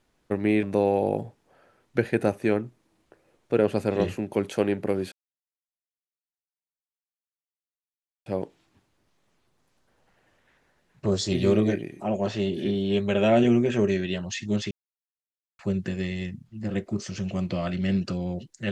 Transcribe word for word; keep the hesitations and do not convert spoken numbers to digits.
dormiendo vegetación, podríamos hacernos Sí. un colchón improvisado. Pues sí, yo creo que Y algo así. sí, Y en verdad yo creo que sobreviviríamos si conseguimos fuente de, de recursos en cuanto a alimento,